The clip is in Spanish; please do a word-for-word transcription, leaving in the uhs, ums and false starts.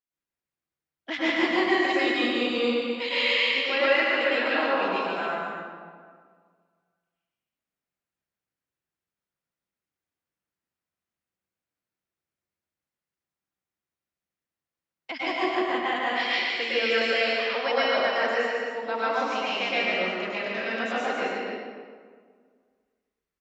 Sí. ¿Y cuál es tu película favorita? Sí, yo sé. O bueno, tal vez pongamos en géneros, porque a mí también me pasa que